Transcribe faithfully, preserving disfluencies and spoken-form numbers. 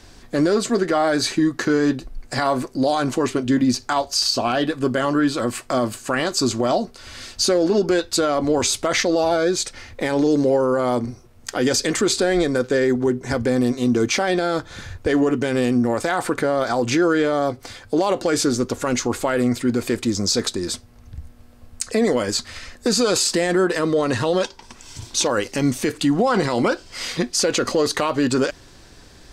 And those were the guys who could have law enforcement duties outside of the boundaries of, of France as well. So a little bit uh, more specialized and a little more, um, I guess, interesting in that they would have been in Indochina, they would have been in North Africa, Algeria, a lot of places that the French were fighting through the fifties and sixties. Anyways, this is a standard M one helmet, sorry, M fifty-one helmet, such a close copy to the